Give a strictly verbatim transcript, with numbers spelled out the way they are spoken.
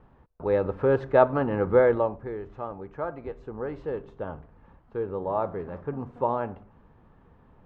We are the first government in a very long period of time. We tried to get some research done through the library. They couldn't find